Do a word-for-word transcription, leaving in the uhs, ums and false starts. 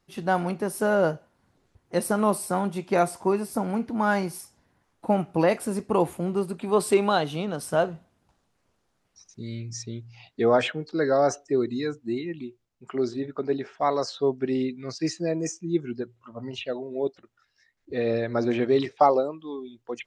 te dá muito essa, essa noção de que as coisas são muito mais complexas e profundas do que você imagina, sabe? Sim, sim. Eu acho muito legal as teorias dele, inclusive quando ele fala sobre, não sei se não é nesse livro, de- provavelmente em algum outro, é, mas eu já vi ele falando em podcast